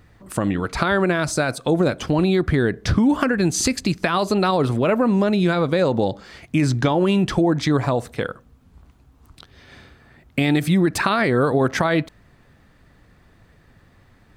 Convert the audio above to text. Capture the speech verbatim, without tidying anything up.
from your retirement assets over that twenty-year period, two hundred sixty thousand dollars of whatever money you have available is going towards your health care. And if you retire or try